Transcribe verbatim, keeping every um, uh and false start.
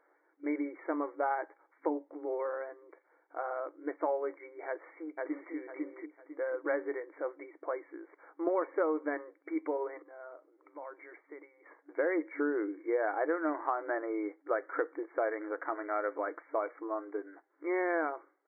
maybe some of that folklore and uh, mythology has seeped into, into the residents of these places, more so than people in uh, larger cities. Very true, yeah. I don't know how many like cryptid sightings are coming out of like South London. Yeah.